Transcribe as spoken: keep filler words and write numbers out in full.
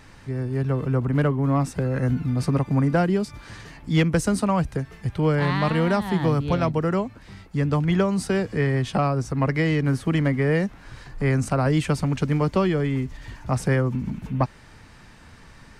que es lo, lo primero que uno hace en los centros comunitarios. Y empecé en Zona Oeste. Estuve ah, en Barrio Gráfico, después bien. en La Pororó. Y en dos mil once eh, ya desembarqué en el sur y me quedé en Saladillo. Hace mucho tiempo estoy, hoy hace...